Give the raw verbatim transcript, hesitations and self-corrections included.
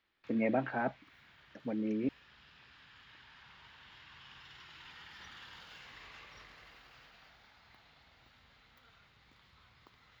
เป็นไงบ้างครับวันนี้